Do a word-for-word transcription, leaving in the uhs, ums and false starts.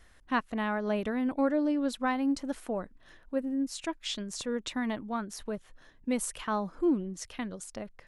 Half an hour later, an orderly was riding to the fort with instructions to return at once with Miss Calhoun's candlestick.